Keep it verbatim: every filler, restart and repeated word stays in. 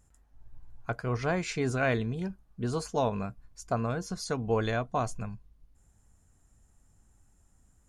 Окружающий Израиль мир, безусловно, становится все более опасным.